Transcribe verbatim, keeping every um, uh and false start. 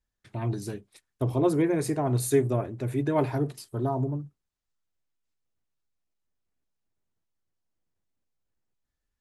عامل ازاي؟ طب خلاص، بعيدا يا سيدي عن الصيف ده، انت في دول حابب تسافر لها عموما؟